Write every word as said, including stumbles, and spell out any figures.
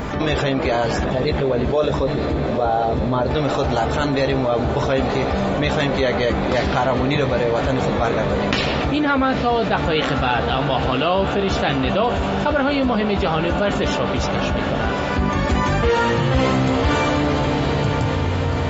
میخوایم که از طریق والیبال خود و مردم خود لبخند بیاریم و بخوایم که میخوایم که یک یک قهرمانی رو برای وطن خود برگردانیم. این همه تا دقایق بعد، اما حالا فرشتن ندا خبرهای مهم جهان ورزش را پیشکش می‌کند.